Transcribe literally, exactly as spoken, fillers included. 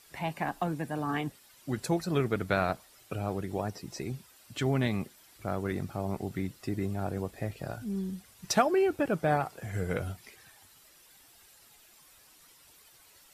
Packer over the line. We've talked a little bit about Rawiri Waititi. Joining Rawiri in Parliament will be Debbie Ngarewa-Packer. Mm. Tell me a bit about her.